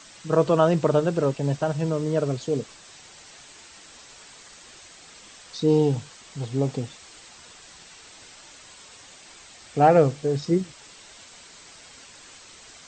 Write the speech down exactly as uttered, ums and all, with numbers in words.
roto nada importante, pero que me están haciendo mierda el suelo. Sí, los bloques. Claro, pues sí.